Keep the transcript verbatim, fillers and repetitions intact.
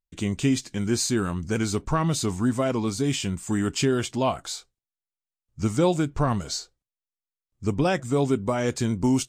encased in this serum that is a promise of revitalization for your cherished locks. The Velvet Promise. The Black Velvet Biotin Boost